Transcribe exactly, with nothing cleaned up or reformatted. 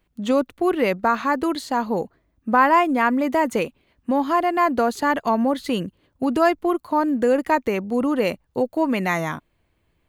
ᱡᱳᱫᱷᱯᱩᱨ ᱨᱮ ᱵᱟᱦᱟᱫᱩᱨ ᱥᱟᱦᱚ ᱵᱟᱰᱟᱭ ᱧᱟᱢ ᱞᱮᱫᱟ ᱡᱮ ᱢᱚᱦᱟᱨᱟᱱᱟ ᱫᱚᱥᱟᱨ ᱚᱢᱚᱨ ᱥᱤᱝ ᱩᱫᱚᱭᱯᱩᱨ ᱠᱷᱚᱱ ᱫᱟᱹᱲ ᱠᱟᱛᱮ ᱵᱩᱨᱩ ᱨᱮ ᱳᱠᱳ ᱢᱮᱱᱟᱭᱟ ᱾